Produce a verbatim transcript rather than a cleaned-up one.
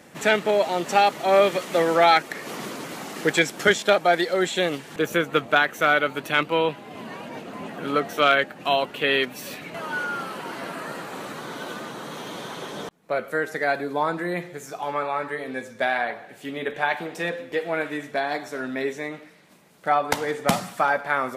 Temple on top of the rock, which is pushed up by the ocean. This is the backside of the temple. It looks like all caves. But first I gotta do laundry. This is all my laundry in this bag. If you need a packing tip, get one of these bags. They're amazing. Probably weighs about five pounds.